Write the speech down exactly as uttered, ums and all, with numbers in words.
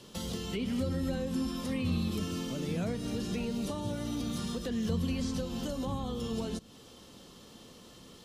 They'd run around free while the earth was being born, but the loveliest of them all was